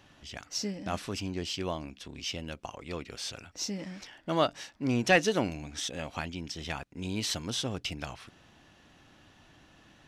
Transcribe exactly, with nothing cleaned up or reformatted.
想是，那父亲就希望祖先的保佑就是了。是。那么你在这种呃环境之下，你什么时候听到父？